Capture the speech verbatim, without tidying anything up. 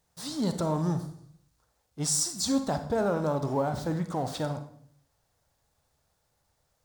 La vie est en nous. Et si Dieu t'appelle à un endroit, fais-lui confiance.